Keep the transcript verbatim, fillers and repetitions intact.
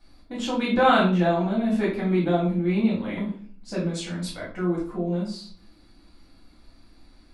"It shall be done, gentlemen, if it can be done conveniently," said Mister Inspector with coolness.